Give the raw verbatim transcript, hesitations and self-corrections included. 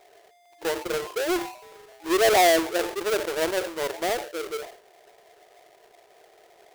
control C, mira la, el archivo de programa normal,